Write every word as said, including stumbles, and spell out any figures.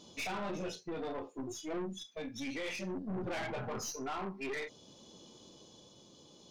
Deixant la gestió de les funcions que exigeixen un tracte personal directe